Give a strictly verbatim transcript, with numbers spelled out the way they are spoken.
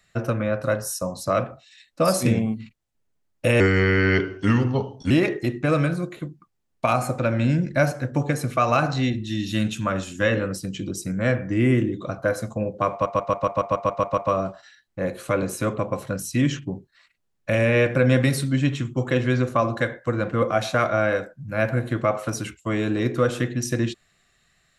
também a tradição, sabe? Então, assim, Sim. é, eu não- e, e pelo menos o que passa para mim é, é porque assim falar de, de gente mais velha no sentido assim, né, dele, até assim como o Papa, Papa, Papa, Papa, Papa, Papa, é, que faleceu, o Papa Francisco. É, para mim é bem subjetivo, porque às vezes eu falo que, é, por exemplo, eu achar, é, na época que o Papa Francisco foi eleito, eu achei que ele seria